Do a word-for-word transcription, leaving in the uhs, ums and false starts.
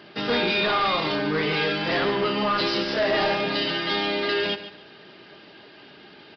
Freedom, remember what she said.